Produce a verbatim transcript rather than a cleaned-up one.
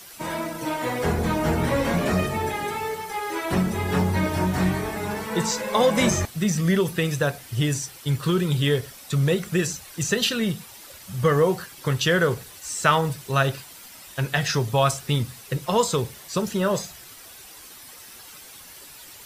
It's all these these little things that he's including here to make this essentially Baroque concerto sound like an actual boss theme. And also something else